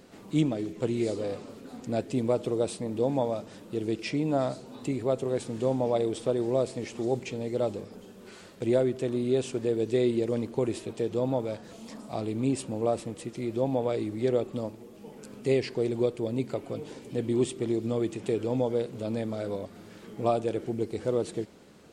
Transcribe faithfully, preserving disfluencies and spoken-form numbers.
imaju prijave na tim vatrogasnim domova, jer većina tih vatrogasnih domova je u stvari u vlasništvu općine i gradova. Prijavitelji jesu D V D jer oni koriste te domove, ali mi smo vlasnici tih domova i vjerojatno teško ili gotovo nikako ne bi uspjeli obnoviti te domove da nema evo Vlade Republike Hrvatske.